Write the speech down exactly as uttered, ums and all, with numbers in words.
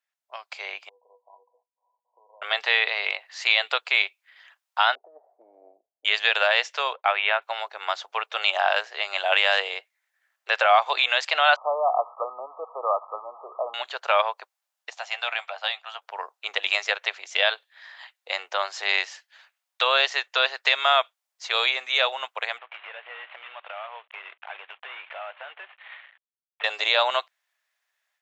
Ok, qué interesante. Realmente eh, siento que antes, y es verdad esto, había como que más oportunidades en el área de, de trabajo, y no es que no las haya actualmente, pero actualmente hay mucho trabajo que está siendo reemplazado incluso por inteligencia artificial. Entonces, todo ese, todo ese tema, si hoy en día uno, por ejemplo, quisiera hacer ese mismo trabajo que al que tú te dedicabas antes, tendría uno